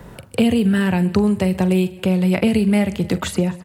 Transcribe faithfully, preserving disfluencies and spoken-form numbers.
eri määrän tunteita liikkeelle ja eri merkityksiä,